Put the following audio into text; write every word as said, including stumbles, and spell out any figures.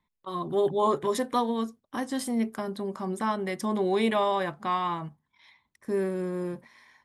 어, 뭐, 뭐, 멋있다고 해주시니까 좀 감사한데, 저는 오히려 약간 그